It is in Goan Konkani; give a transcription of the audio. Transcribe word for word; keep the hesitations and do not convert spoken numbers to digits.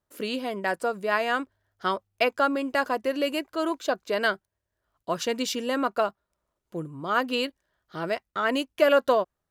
फ्री हॅंडाचो व्यायाम हांव एका मिनटाखातीर लेगीत करूंक शकचेंना अशें दिशिल्लें म्हाका, पूण मागीर हांवें आनीक केलो तो.